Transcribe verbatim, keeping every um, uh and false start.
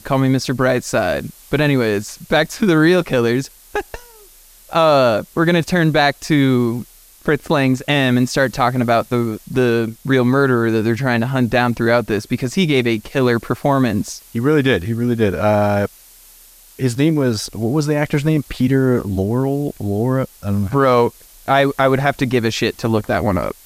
Call me Mister Brightside. But anyways, back to the real killers. uh, we're going to turn back to Fritz Lang's M and start talking about the the real murderer that they're trying to hunt down throughout this, because he gave a killer performance. He really did. He really did. Uh, his name was, what was the actor's name? Peter Laurel? Laura? I don't know. Bro, I, I would have to give a shit to look that one up.